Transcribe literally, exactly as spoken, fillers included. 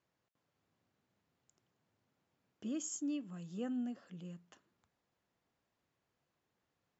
песни военных лет